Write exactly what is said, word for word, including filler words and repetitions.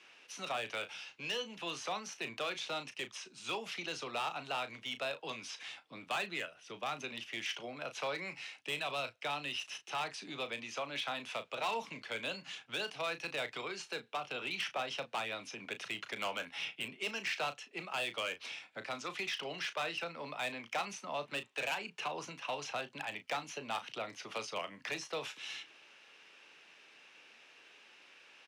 Reiter. Nirgendwo sonst in Deutschland gibt es so viele Solaranlagen wie bei uns. Und weil wir so wahnsinnig viel Strom erzeugen, den aber gar nicht tagsüber, wenn die Sonne scheint, verbrauchen können, wird heute der größte Batteriespeicher Bayerns in Betrieb genommen. In Immenstadt im Allgäu. Er kann so viel Strom speichern, um einen ganzen Ort mit dreitausend Haushalten eine ganze Nacht lang zu versorgen. Christoph,